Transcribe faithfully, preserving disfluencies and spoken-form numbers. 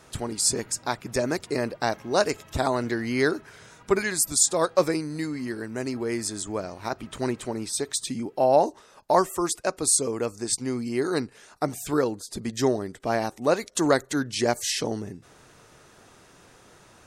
twenty-six academic and athletic calendar year, but it is the start of a new year in many ways as well. Happy twenty twenty-six to you all. Our first episode of this new year, and I'm thrilled to be joined by Athletic Director Jeff Shulman.